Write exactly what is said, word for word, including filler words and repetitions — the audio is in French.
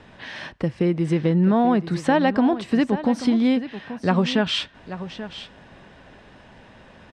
Tu as fait des événements et tout ça. Là, comment tu faisais pour concilier la recherche, la recherche